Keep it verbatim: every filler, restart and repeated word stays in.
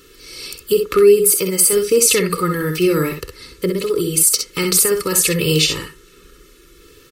It breeds in the southeastern corner of Europe, the Middle East, and southwestern Asia.